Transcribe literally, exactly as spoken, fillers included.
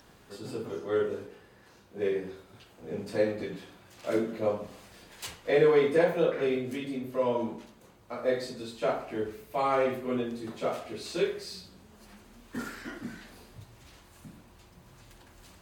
specific where the, the intended outcome. Anyway, definitely reading from Exodus chapter five going into chapter six.